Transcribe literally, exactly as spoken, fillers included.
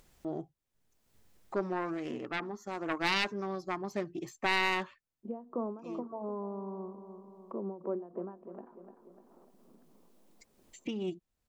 como de vamos a drogarnos, vamos a enfiestar. Ya, como más eh, como, como por la temática. Sí,